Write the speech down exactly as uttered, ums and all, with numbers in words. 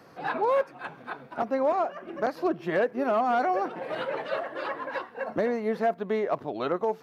What? I'm thinking, what? That's legit, you know, I don't know. Maybe you just have to be a political